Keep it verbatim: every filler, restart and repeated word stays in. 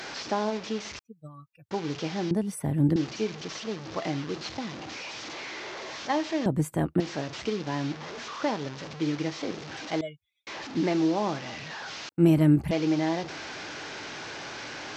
nostalgisk tillbaka på olika händelser under mitt yrkesliv på Elwich Bank. Därför har jag bestämt mig för att skriva en självbiografi, eller memoarer, med en preliminär